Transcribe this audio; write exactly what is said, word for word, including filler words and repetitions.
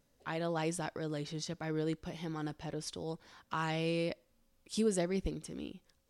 idolize that relationship. I really put him on a pedestal. I, he was everything to me.